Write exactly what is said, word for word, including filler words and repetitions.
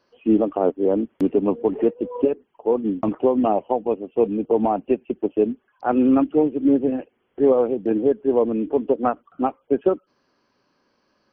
ที่หลังคาเรือนมีจำนวนคนเจ็ดสิบเจ็ดคนน้ำท่วมหนาของประชาชนมีประมาณ เจ็ดสิบเปอร์เซ็นต์ อันน้ำท่วมที่มีที่ว่าเป็นเหตุที่ว่ามันฝนตกหนักหนักที่สุด